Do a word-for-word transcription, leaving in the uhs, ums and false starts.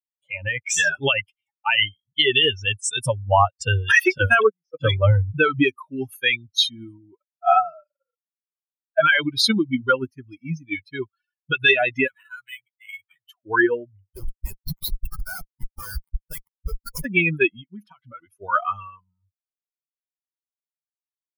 mechanics. Yeah. Like I, it is. It's it's a lot to. I think to, that, that would be something learn. That would be a cool thing to, uh, and I would assume it would be relatively easy to do too. But the idea of having a tutorial built into that, like what's the game that you, we've talked about before? Um,